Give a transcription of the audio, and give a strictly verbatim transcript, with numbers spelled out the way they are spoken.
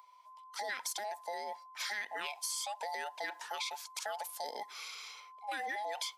Collapsed in the fall, heart rate super low blood pressure through the fall. My lord,